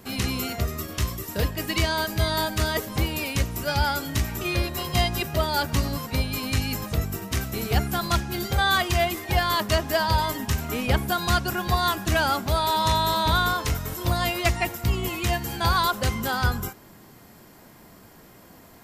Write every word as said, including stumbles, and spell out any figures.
Только зря она надеется и меня не погубит. Я сама хмельная ягода, и я сама дурман трава. Знаю я, какие надобно